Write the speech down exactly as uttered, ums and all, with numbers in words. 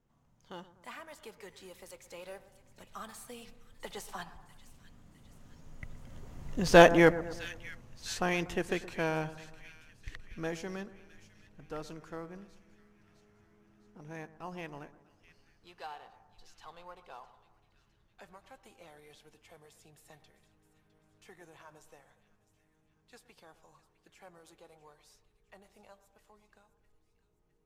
Huh. The hammers give good geophysics data, but honestly, they're just fun. Is that your scientific uh, measurement? A dozen Krogans? I'll, ha I'll handle it. You got it. Just tell me where to go. I've marked out the areas where the tremors seem centered. Trigger the hammers there. Just be careful. The tremors are getting worse. Anything else before you go?